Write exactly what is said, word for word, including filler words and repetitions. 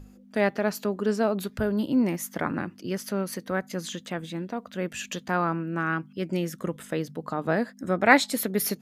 To ja teraz to ugryzę od zupełnie innej strony. Jest to sytuacja z życia wzięta, o której przeczytałam na jednej z grup facebookowych. Wyobraźcie sobie sytuację,